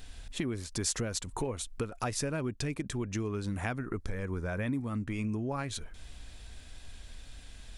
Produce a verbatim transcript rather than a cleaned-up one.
She was distressed, of course, but I said I would take it to a jeweler's and have it repaired without anyone being the wiser.